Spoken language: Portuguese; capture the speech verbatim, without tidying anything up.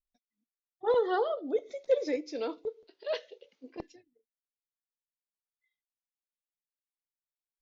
Aham, muito inteligente, não? Nunca tinha.